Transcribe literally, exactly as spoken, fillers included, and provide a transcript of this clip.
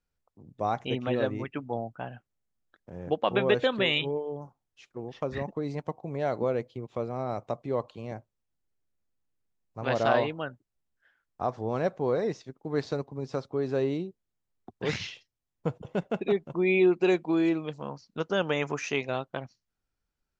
O baque Ih, mas daquilo é ali. muito bom, cara. É, Bom pra pô, beber acho que eu também, hein? vou. Acho que eu vou fazer uma coisinha pra comer agora aqui. Vou fazer uma tapioquinha. Na Vai sair, moral. mano. Ah, vou, né, pô? É isso. Fica conversando comigo essas coisas aí. Oxi. Tranquilo, tranquilo, meu irmão. Eu também vou chegar, cara.